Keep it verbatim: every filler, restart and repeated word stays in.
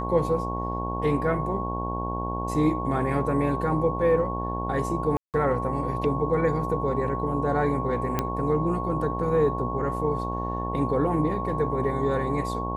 cosas. En campo, sí, manejo también el campo, pero ahí sí, como claro, estamos, estoy un poco lejos, te podría recomendar a alguien, porque tengo, tengo algunos contactos de topógrafos en Colombia que te podrían ayudar en eso.